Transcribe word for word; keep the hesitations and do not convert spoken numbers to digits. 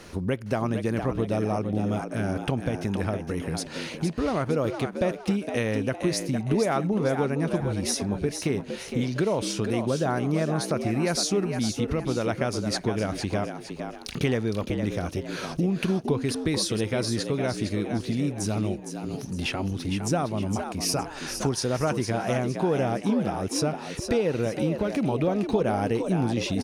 Breakdown viene proprio dall'album eh, Tom Petty and the Heartbreakers. Il problema però è che Petty eh, da questi due album aveva guadagnato pochissimo, perché il grosso dei guadagni erano stati riassorbiti proprio dalla casa discografica che li aveva pubblicati. Un trucco che spesso le case discografiche utilizzano, diciamo utilizzavano, ma chissà, forse la pratica è ancora invalsa, per in qualche modo ancorare i musicisti